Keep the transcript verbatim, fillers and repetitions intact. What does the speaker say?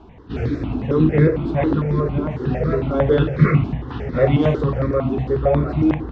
Some areas have tribal areas or municipality